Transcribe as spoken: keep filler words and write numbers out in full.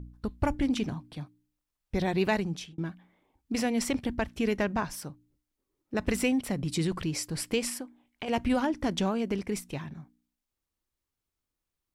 proprio in ginocchio. Per arrivare in cima bisogna sempre partire dal basso. La presenza di Gesù Cristo stesso è la più alta gioia del cristiano.